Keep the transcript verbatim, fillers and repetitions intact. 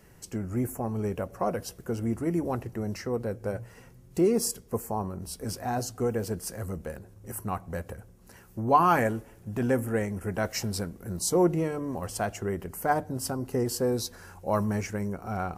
to reformulate our products, because we really wanted to ensure that the taste performance is as good as it's ever been, if not better, while delivering reductions in, in sodium or saturated fat in some cases, or measuring uh,